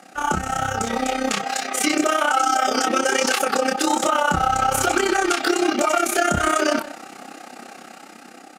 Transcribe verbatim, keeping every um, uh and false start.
Simba, una banda in testa come tu fa. Sto brillando come un portale.